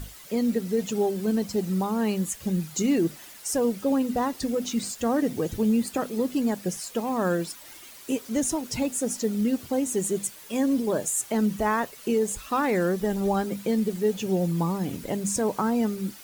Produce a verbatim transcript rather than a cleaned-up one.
individual limited minds can do. So going back to what you started with, when you start looking at the stars, it, this all takes us to new places. It's endless, and that is higher than one individual mind. And so I am